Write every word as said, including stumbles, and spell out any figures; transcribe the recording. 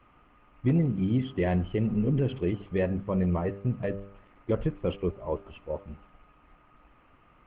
Binnen-I, Sternchen und Unterstrich werden von den meisten als Glottisverschluss ausgesprochen.